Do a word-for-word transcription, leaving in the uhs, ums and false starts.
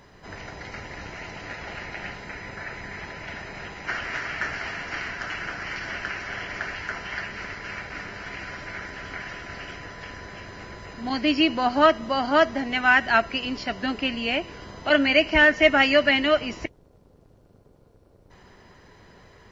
मोदी जी, बहुत बहुत धन्यवाद आपके इन शब्दों के लिए। और मेरे ख्याल से भाइयों बहनों, इससे